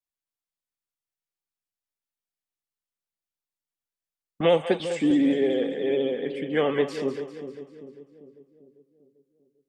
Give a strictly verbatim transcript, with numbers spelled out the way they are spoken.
Moi, en fait, je suis euh, étudiant en médecine.